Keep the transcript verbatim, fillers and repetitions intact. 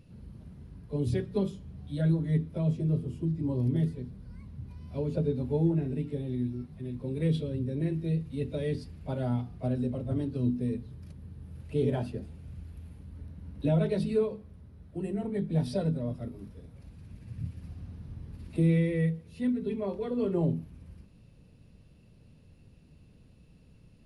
conceptos y algo que he estado haciendo estos últimos dos meses. A vos ya te tocó una, Enrique, en el, en el Congreso de Intendentes, y esta es para, para el departamento de ustedes, que es gracias. La verdad que ha sido un enorme placer trabajar con ustedes. ¿Que siempre estuvimos de acuerdo? No.